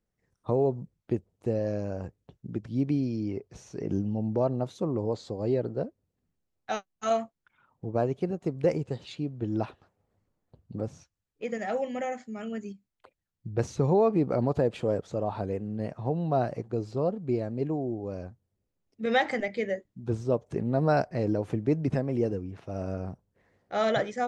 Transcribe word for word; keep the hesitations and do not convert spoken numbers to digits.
هو بت بتجيبي الس- الممبار نفسه اللي هو الصغير ده، اه اه. وبعد كده تبدأي تحشيه باللحمة بس. ايه ده، انا اول مره اعرف المعلومه دي. بس هو بيبقى متعب شوية بصراحة، لأن هما الجزار بيعملوا آه، بمكنه كده. بالظبط، إنما آه، لو في البيت بيتعمل يدوي ف اه لا، دي صعبه